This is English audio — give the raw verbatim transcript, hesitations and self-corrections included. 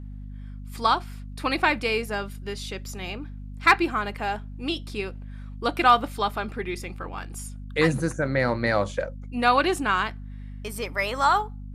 Fluff, twenty-five days of this ship's name. Happy Hanukkah, meet cute. Look at all the fluff I'm producing for once. Is I'm... this a male-male ship? No, it is not. Is it Raylo?